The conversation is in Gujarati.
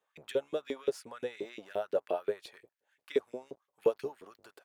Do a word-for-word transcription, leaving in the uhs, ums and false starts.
જન્મદિવસ મને એ યાદ અપાવે છે કે હું વધુ વૃદ્ધ